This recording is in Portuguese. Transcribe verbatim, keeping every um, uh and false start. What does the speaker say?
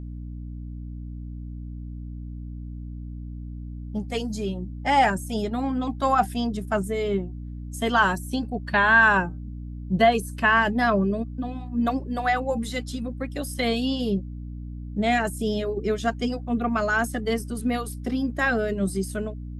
Entendi. É, assim, eu não, não tô a fim de fazer, sei lá, cinco k dez k não, não, não, não, não é o objetivo, porque eu sei, né, assim, eu, eu já tenho condromalácia desde os meus trinta anos, isso não